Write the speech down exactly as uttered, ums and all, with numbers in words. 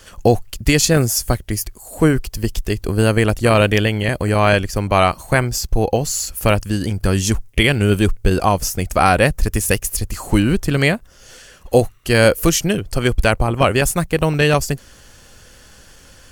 Och det känns faktiskt sjukt viktigt och vi har velat göra det länge och jag är liksom bara skäms på oss för att vi inte har gjort det. Nu är vi uppe i avsnitt, vad är det? trettiosex trettiosju till och med. Och eh, först nu tar vi upp det här på allvar. Vi har snackat om det i avsnitt.